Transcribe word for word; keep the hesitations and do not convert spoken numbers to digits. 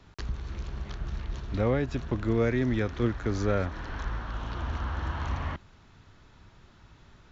Давайте поговорим, я только за.